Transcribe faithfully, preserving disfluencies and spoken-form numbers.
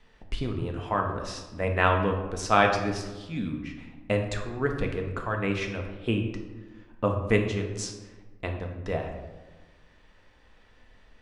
Puny and harmless, they now look besides this huge and terrific incarnation of hate, of vengeance, and of death.